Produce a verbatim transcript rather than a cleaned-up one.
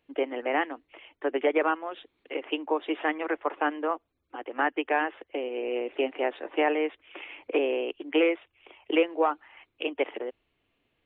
en el verano. Entonces ya llevamos eh, cinco o seis años reforzando matemáticas, eh, ciencias sociales, eh, inglés, lengua en tercero de